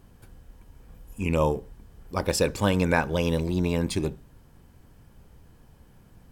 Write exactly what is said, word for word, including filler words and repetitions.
you know, like I said, playing in that lane and leaning into the